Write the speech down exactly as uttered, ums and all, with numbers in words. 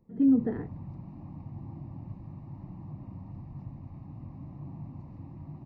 Nothing of that.